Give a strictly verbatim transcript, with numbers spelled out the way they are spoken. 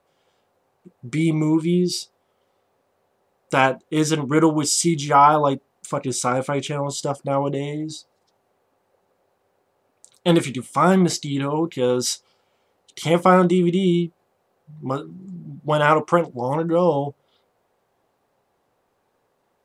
B movies that isn't riddled with C G I like fucking Sci-Fi Channel stuff nowadays. And if you can find Mosquito, because you can't find on D V D, went out of print long ago.